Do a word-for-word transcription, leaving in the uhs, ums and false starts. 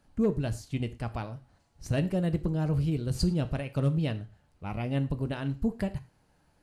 dua belas unit kapal. Selain karena dipengaruhi lesunya perekonomian, larangan penggunaan pukat